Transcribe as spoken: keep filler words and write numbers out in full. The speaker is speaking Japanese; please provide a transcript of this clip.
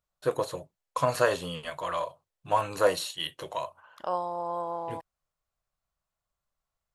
それこそ関西人やから漫才師とかああ。